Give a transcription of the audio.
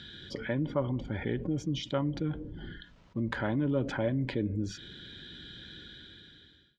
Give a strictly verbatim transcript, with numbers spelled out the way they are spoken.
aus einfachen Verhältnissen stammte und keine Lateinkenntnisse